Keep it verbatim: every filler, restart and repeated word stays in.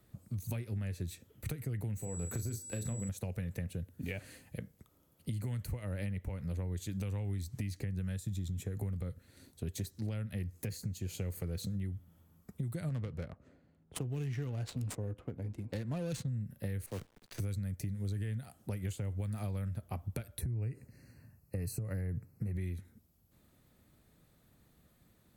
vital message, particularly going forward, because it's not going to stop anytime soon. Yeah. It, you go on Twitter at any point and there's always there's always these kinds of messages and shit going about. So just learn to distance yourself for this, and you you'll get on a bit better. So what is your lesson for twenty nineteen? Uh, my lesson uh, for twenty nineteen was, again, like yourself, one that I learned a bit too late. Uh, sort of maybe